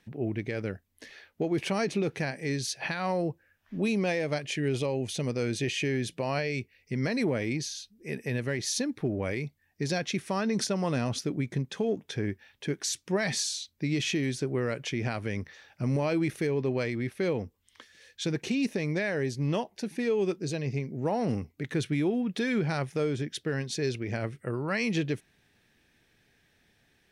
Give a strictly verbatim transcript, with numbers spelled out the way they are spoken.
altogether. What we've tried to look at is how we may have actually resolved some of those issues by, in many ways, in, in a very simple way, is actually finding someone else that we can talk to, to express the issues that we're actually having and why we feel the way we feel. So the key thing there is not to feel that there's anything wrong, because we all do have those experiences. We have a range of different